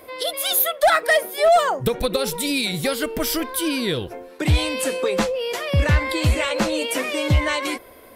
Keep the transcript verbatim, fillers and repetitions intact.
Иди сюда, козел! Да подожди, я же пошутил! Принципы, рамки и границы ты ненавидишь.